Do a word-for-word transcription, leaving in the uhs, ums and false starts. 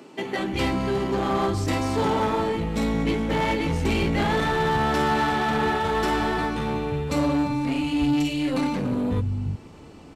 También tu voz es hoy mi felicidad. Confío yo.